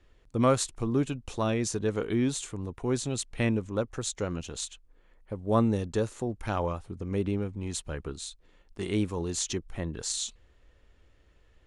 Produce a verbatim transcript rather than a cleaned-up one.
The most polluted plays that ever oozed from the poisonous pen of leprous dramatist have won their deathful power through the medium of newspapers. The evil is stupendous.